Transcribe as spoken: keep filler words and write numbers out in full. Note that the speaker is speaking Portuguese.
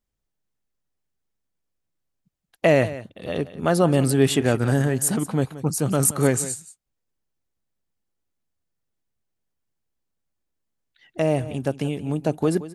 É, é mais ou menos investigado, né? A gente sabe como é que funcionam as coisas. É, ainda tem muita coisa.